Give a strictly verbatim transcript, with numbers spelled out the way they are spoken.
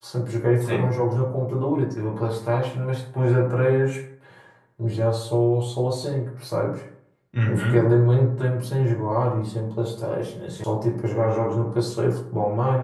sempre joguei foram Sim. jogos no computador e tive a PlayStation, mas depois da três já sou, sou a cinco, percebes? Eu fiquei Uhum. ali muito tempo sem jogar e sem PlayStation, assim, só tipo a jogar jogos no P C, futebol,